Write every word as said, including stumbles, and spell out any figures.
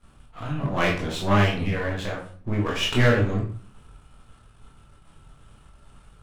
I don't like this line here, as if we were scared of them.